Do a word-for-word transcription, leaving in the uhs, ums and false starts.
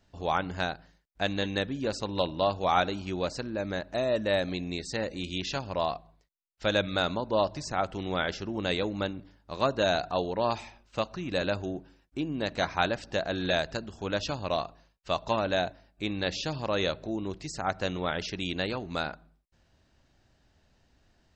عنها أن النبي صلى الله عليه وسلم آلى من نسائه شهرا، فلما مضى تسعة وعشرون يوما غدا أو راح، فقيل له: إنك حلفت ألا تدخل شهرا، فقال: إن الشهر يكون تسعة وعشرين يوما.